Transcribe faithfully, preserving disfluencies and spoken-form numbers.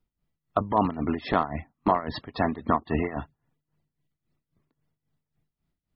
Abominably shy, Morris pretended not to hear.